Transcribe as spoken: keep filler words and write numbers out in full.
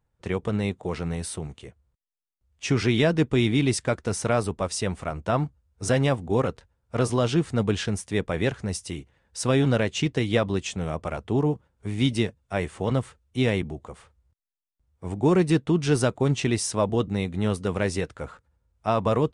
трепанные кожаные сумки. Чужеяды появились как-то сразу по всем фронтам, заняв город, разложив на большинстве поверхностей свою нарочито яблочную аппаратуру в виде айфонов и айбуков. В городе тут же закончились свободные гнезда в розетках, а оборот